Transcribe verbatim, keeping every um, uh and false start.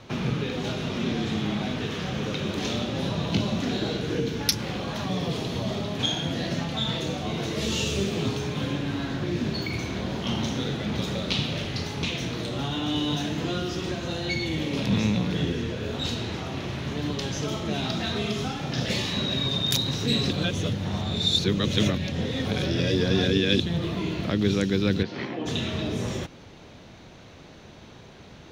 Subram, subram. Ay, ay, ay, ay. Bagus, bagus, bagus.